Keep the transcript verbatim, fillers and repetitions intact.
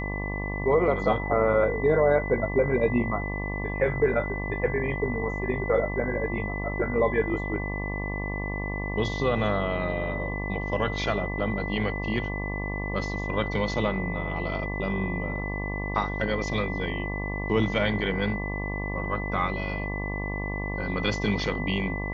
بقول لك صح، بالظبط. آه، ايه رأيك في الافلام القديمة؟ بتحب الأف... بتحب مين في الممثلين بتوع الافلام القديمة، افلام الابيض واسود؟ بص انا ما اتفرجتش على افلام قديمه كتير، بس اتفرجت مثلا على افلام حاجه مثلا زي اتناشر انجري مان، اتفرجت على مدرسه المشاغبين.